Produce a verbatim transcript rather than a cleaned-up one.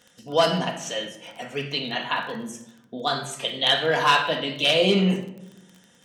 One that says everything that happens once can never happen again.